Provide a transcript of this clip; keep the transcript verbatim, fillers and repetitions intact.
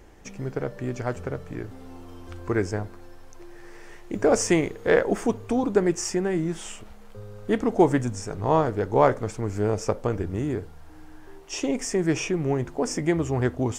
de quimioterapia, de radioterapia, por exemplo. Então, assim, é, o futuro da medicina é isso. E para o covid dezenove, agora que nós estamos vivendo essa pandemia, tinha que se investir muito. Conseguimos um recurso